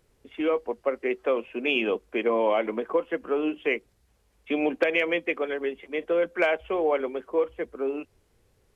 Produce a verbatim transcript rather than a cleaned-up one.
por parte de Estados Unidos, pero a lo mejor se produce simultáneamente con el vencimiento del plazo, o a lo mejor se produce